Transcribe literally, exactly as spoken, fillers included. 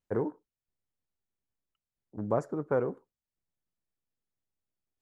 Peru? O básico do Peru?